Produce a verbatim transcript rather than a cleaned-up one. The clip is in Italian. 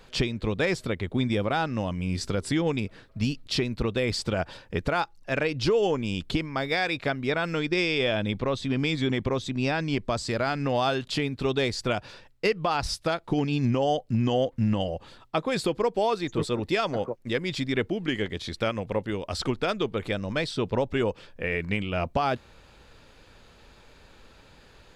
centrodestra, che quindi avranno amministrazioni di centrodestra, e tra regioni che magari cambieranno idea nei prossimi mesi o nei prossimi anni e passeranno al centrodestra. E basta con i no, no, no. A questo proposito salutiamo gli amici di Repubblica che ci stanno proprio ascoltando, perché hanno messo proprio eh, nella pagina